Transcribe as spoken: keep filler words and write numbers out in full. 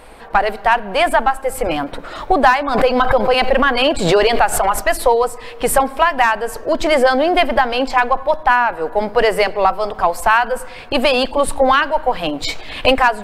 Para evitar desabastecimento, o D A I mantém uma campanha permanente de orientação às pessoas que são flagradas utilizando indevidamente água potável, como por exemplo lavando calçadas e veículos com água corrente. Em caso